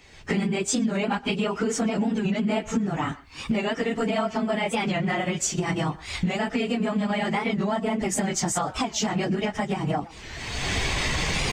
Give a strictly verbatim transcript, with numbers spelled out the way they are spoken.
그는 내 진노의 막대기요 그 손에 몽둥이는 내 분노라. 내가 그를 보내어 경건하지 아니한 나라를 치게 하며 내가 그에게 명령하여 나를 노하게 한 백성을 쳐서 탈취하며 노력하게 하며